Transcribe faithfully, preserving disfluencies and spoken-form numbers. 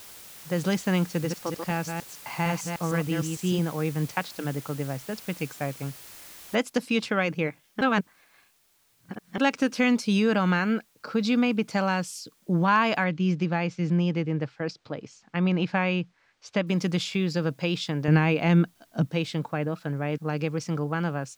that's listening to this podcast has already seen or even touched a medical device. That's pretty exciting. That's the future right here. I'd like to turn to you, Roman. Could you maybe tell us why are these devices needed in the first place? I mean, if I step into the shoes of a patient, and I am a patient quite often, right? Like every single one of us,